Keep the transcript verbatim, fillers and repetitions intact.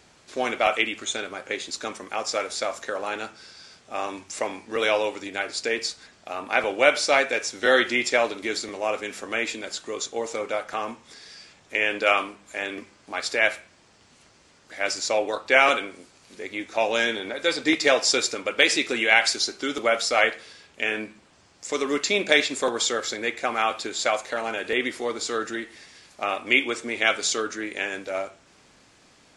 point, about eighty percent of my patients come from outside of South Carolina, um, from really all over the United States. Um, I have a website that's very detailed and gives them a lot of information. That's gross ortho dot com. And, um, and my staff has this all worked out, and they, you call in, and there's a detailed system. But basically, you access it through the website. And for the routine patient for resurfacing, they come out to South Carolina a day before the surgery, uh, meet with me, have the surgery, and uh,